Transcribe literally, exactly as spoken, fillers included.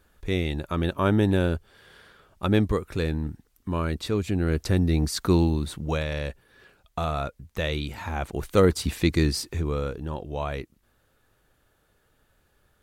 peeing. I mean, I'm in a, I'm in Brooklyn. My children are attending schools where uh, they have authority figures who are not white.